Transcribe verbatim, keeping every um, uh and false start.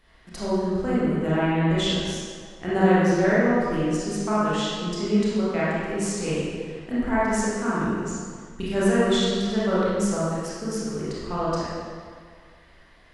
I told him plainly that I am ambitious, and that I was very well pleased his father should continue to look after the estate and practice economies, because I wished him to devote himself exclusively to politics.